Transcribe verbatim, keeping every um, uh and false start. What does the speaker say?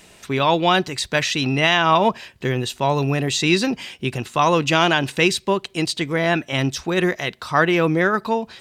We all want, especially now during this fall and winter season. You can follow John on Facebook, Instagram, and Twitter at Cardio Miracle.